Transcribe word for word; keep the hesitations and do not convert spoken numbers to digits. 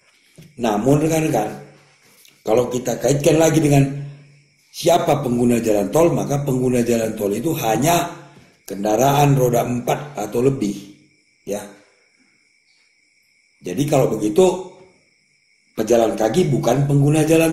Namun rekan-rekan, kalau kita kaitkan lagi dengan siapa pengguna jalan tol, maka pengguna jalan tol itu hanya kendaraan roda empat atau lebih, ya. Jadi kalau begitu, pejalan kaki bukan pengguna jalan